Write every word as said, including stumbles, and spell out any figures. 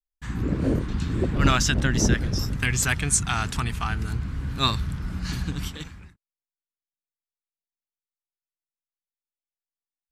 Oh no, I said thirty seconds. thirty seconds? Uh, twenty-five then. Oh. Okay.